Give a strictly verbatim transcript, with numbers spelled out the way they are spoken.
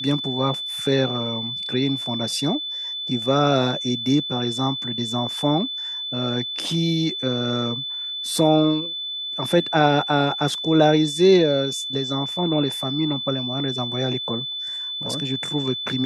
bien pouvoir faire euh, créer une fondation qui va aider, par exemple, des enfants euh, qui euh, sont, en fait, à, à, à scolariser euh, les enfants dont les familles n'ont pas les moyens de les envoyer à l'école. Parce ouais. que je trouve criminel